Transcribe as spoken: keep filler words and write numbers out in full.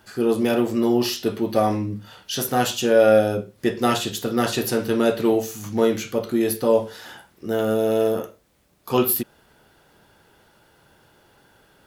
rozmiarów nóż typu tam szesnaście, piętnaście, czternaście centymetrów. W moim przypadku jest to e, Cold Steel